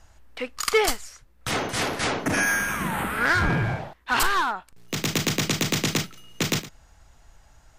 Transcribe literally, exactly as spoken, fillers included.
Take this! Ha-ha!